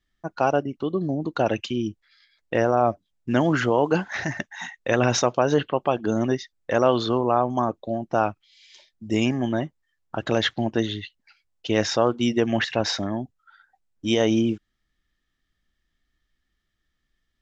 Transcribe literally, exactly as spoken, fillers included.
na cara de todo mundo, cara, que ela não joga, ela só faz as propagandas. Ela usou lá uma conta demo, né? Aquelas contas que é só de demonstração. E aí